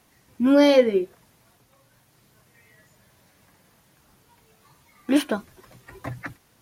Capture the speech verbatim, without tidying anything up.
nueve. Listo.